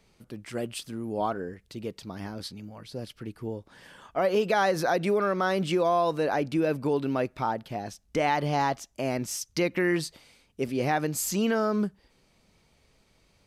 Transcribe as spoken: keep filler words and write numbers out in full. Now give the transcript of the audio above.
have to dredge through water to get to my house anymore, so that's pretty cool. All right, hey guys, I do want to remind you all that I do have Golden Mike Podcast, dad hats, and stickers. If you haven't seen them,